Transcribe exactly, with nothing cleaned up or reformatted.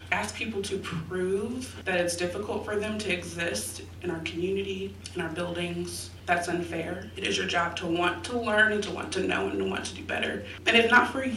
Ask people to prove that it's difficult for them to exist in our community, in our buildings. That's unfair. It is your job to want to learn and to want to know and to want to do better. And if not for